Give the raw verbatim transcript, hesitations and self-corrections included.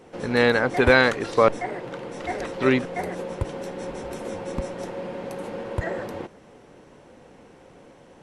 And then after that, it's like three.